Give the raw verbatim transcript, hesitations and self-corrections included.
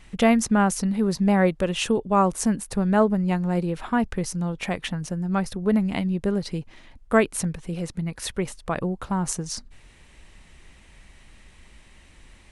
James Marsden, who was married but a short while since to a Melbourne young lady of high personal attractions and the most winning amiability, great sympathy has been expressed by all classes.